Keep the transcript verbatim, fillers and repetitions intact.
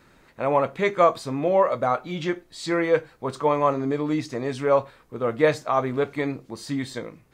And I want to pick up some more about Egypt, Syria, what's going on in the Middle East and Israel with our guest, Avi Lipkin. We'll see you soon.